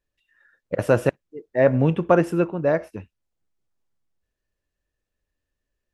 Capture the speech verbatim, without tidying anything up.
Essa série é muito parecida com Dexter.